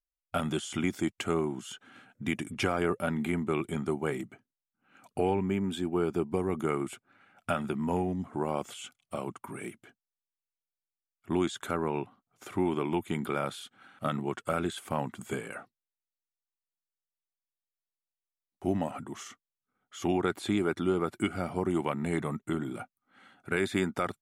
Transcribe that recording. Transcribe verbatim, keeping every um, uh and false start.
and the slithy toes did gyre and gimble in the wabe. All mimsy were the borogoves, and the mome wraths outgrape. Lewis Carroll through the looking-glass, and what Alice found there. Pumahdus. Suuret siivet lyövät yhä horjuvan neidon yllä. Reisiin tarttuu